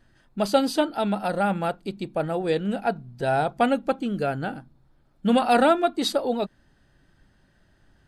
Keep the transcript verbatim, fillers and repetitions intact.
Masansan ang maaramat iti panawen nga adda panagpatinggana. No maaramat ti sao nga